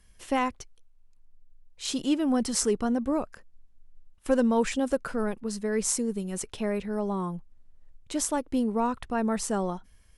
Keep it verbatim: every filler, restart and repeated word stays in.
Fact, she even went to sleep on the brook, for the motion of the current was very soothing as it carried her along, just like being rocked by Marcella.